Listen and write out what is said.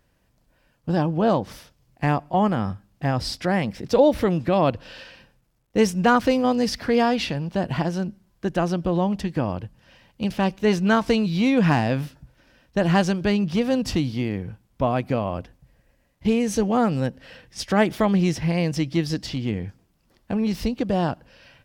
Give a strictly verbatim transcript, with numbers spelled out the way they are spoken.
with our wealth, our honor, our strength. It's all from God. There's nothing on this creation that hasn't that doesn't belong to God. In fact, there's nothing you have that hasn't been given to you by God. He is the one that straight from his hands, he gives it to you. And when you think about